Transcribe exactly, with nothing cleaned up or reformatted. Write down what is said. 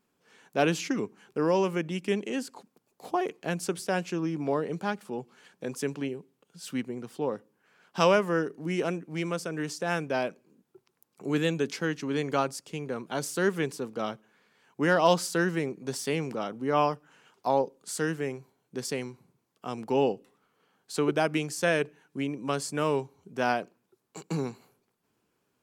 That is true. The role of a deacon is qu- quite and substantially more impactful than simply sweeping the floor. However, we un- we must understand that within the church, within God's kingdom, as servants of God, we are all serving the same God. We are all serving the same um, goal. So with that being said, we must know that